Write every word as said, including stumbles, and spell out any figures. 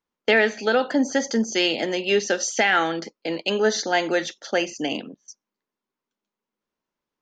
There is little consistency in the use of "sound" in English-language place names.